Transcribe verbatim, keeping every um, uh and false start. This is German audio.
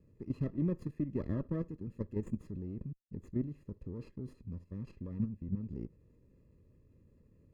Ich habe immer zu viel gearbeitet und vergessen zu leben. Jetzt will ich vor Torschluss noch rasch lernen, wie man lebt.